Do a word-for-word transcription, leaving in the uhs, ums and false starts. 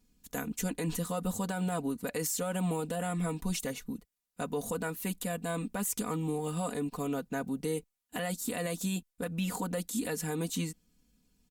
چون انتخاب خودم نبود و اصرار مادرم هم پشتش بود و با خودم فکر کردم بس که آن موقع ها امکانات نبوده، الکی الکی و بی خودکی از همه چیز